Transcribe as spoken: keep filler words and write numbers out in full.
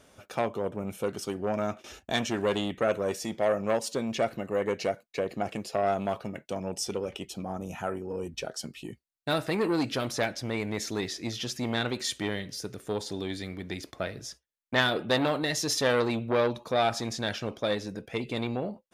Carl Godwin, Fergus Lee Warner, Andrew Reddy, Brad Lacey, Byron Ralston, Jack McGregor, Jack, Jake McIntyre, Michael McDonald, Sitaleki Tamani, Harry Lloyd, Jackson Pugh. Now, the thing that really jumps out to me in this list is just the amount of experience that the Force are losing with these players. Now, they're not necessarily world-class international players at the peak anymore,